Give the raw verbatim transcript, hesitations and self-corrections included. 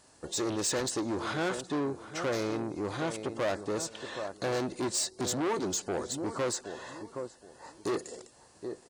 in the sense that you have to train, you have to practice, and it's it's more than sports, because it,